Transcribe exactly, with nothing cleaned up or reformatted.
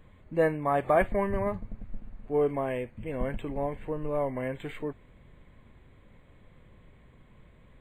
Then my by formula, or my, you know, enter long formula or my enter short